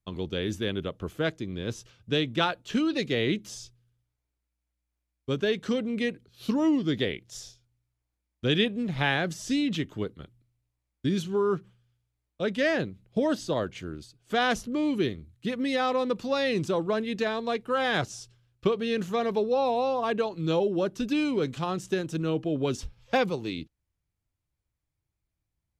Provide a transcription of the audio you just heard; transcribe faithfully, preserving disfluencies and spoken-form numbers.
Uncle days. They ended up perfecting this. They got to the gates, but they couldn't get through the gates. They didn't have siege equipment. These were, again, horse archers, fast-moving. Get me out on the plains. I'll run you down like grass. Put me in front of a wall. I don't know what to do. And Constantinople was heavily